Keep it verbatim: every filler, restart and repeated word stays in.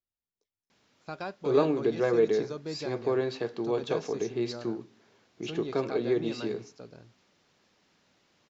Along with the dry weather, Singaporeans have to watch out for the haze too, which could come earlier this year.